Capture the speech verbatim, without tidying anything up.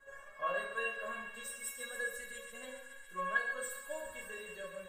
और एक बार हम किस चीज की मदद से देखते हैं, तो माइक्रोस्कोप के जरिए जब हम